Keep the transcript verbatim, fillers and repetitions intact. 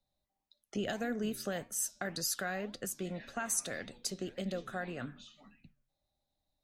The other leaflets are described as being plastered to the endocardium.